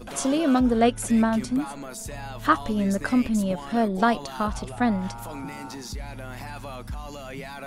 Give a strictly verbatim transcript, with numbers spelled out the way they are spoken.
Happily among the lakes and mountains, happy in the company of her light-hearted friend.